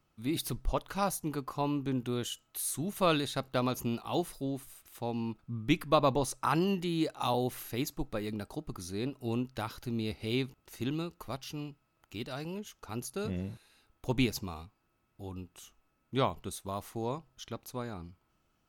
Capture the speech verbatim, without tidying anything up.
Wie ich zum Podcasten gekommen bin, durch Zufall. Ich habe damals einen Aufruf vom Big Baba Boss Andi auf Facebook bei irgendeiner Gruppe gesehen und dachte mir, hey, Filme, quatschen, geht eigentlich, kannst du? Mhm. Probier's mal. Und ja, das war vor, ich glaube, zwei Jahren.